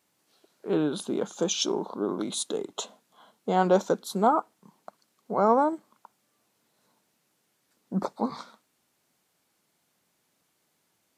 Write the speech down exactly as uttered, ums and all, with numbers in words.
it is the official release date. And if it's not, well then...